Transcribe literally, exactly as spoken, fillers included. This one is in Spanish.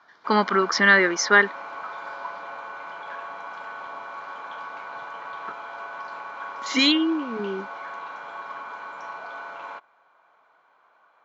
como producción audiovisual. Sí.